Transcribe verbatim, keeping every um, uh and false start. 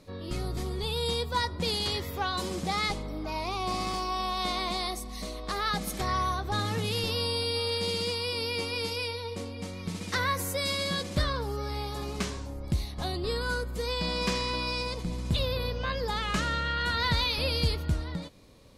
You delivered me from darkness at Calvary. I see you doing a new thing in my life.